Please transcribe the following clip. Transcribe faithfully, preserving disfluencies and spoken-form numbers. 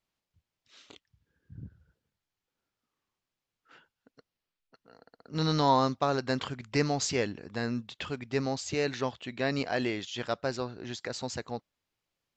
Non, non, non, on parle d'un truc démentiel. D'un truc démentiel, genre tu gagnes, allez, je dirais pas jusqu'à cent cinquante.